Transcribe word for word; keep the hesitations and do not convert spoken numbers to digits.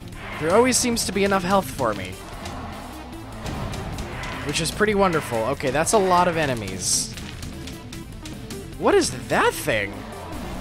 There always seems to be enough health for me. Which is pretty wonderful. Okay, that's a lot of enemies. What is that thing?